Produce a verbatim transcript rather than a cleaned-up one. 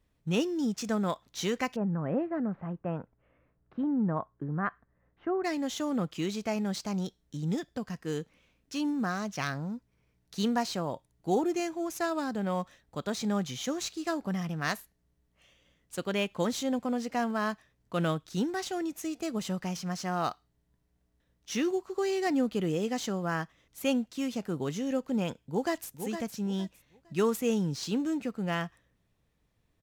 年に一度の中華圏の映画の祭典、金の馬、将来の将の旧字体の下に犬と書く金馬獎、金馬賞ゴールデンホースアワードの今年の授賞式が行われます。そこで今週のこの時間は、この金馬賞についてご紹介しましょう。中国語映画における映画賞は、せんきゅうひゃくごじゅうろくねんごがつついたちに行政院新聞局が